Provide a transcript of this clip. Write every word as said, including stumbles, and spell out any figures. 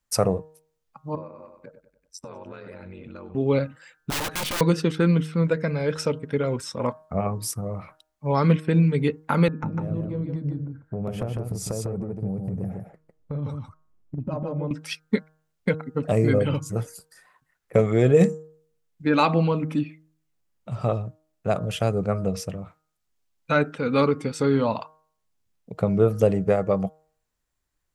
ثروت. هو والله يعني لو هو لو ما كانش موجود في الفيلم الفيلم ده كان هيخسر كتير أوي الصراحة. اه بصراحة. هو عامل فيلم جي... عامل عامل دور جامد جدا جدا. ومشاهده في السايبر دي بتموتني ضحك. اه بيلعبوا مالتي. ايوه بالظبط. كان بيقول ايه؟ بيلعبوا مالتي اه. لا مشاهده جامدة بصراحة. بتاعت إدارة يا صيع. وكان بيفضل يبيع بقى